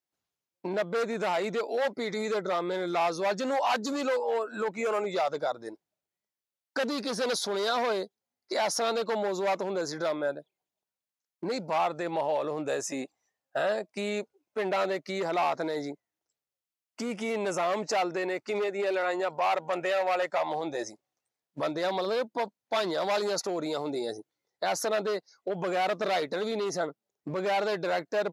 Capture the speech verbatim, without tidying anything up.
नब्बे की दहाई के वो पीटीवी के ड्रामे ने लाजवाब जिन्हों अज भी लो, लोकी उन्होंने याद करते हैं। कभी किसी ने सुनिया होए कि इस तरह के कोई मौजूआत होंदे सी ड्रामिਆਂ ਦੇ? नहीं, बाहर के माहौल होंदे सी है कि पिंडां दे की हालात ने जी, की की निज़ाम चलते ने, किवें दियां लड़ाइयां बाहर बंदियां वाले काम होंदे सी। बंदियां मतलब भाइयां वालियां स्टोरियां होंदियां सी। इस तरह के वो बगैरत राइटर भी नहीं सन, बगैर दे डायरैक्टर